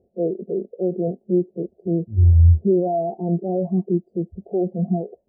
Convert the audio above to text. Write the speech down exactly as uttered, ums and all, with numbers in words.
the, the audience you speak to, who are um, very happy to support and help